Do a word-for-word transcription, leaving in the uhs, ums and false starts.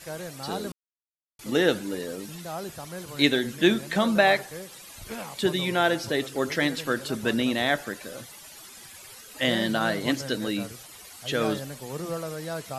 to live, live. Either do come back to the United States or transfer to Benin, Africa. And I instantly chose